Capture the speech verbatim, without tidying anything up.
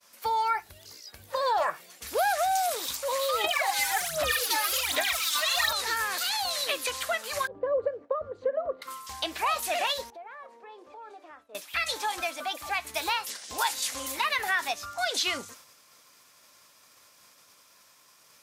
four, four. Woohoo! It's a twenty-one thousand bomb salute. Impressive, eh? They're all spraying formic acid. Anytime there's a big threat to the nest, whoosh, we let them have it. Mind you.